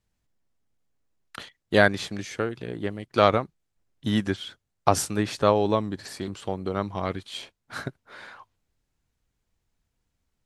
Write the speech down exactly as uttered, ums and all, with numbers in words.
Yani şimdi şöyle, yemekle aram iyidir. Aslında iştahı olan birisiyim son dönem hariç.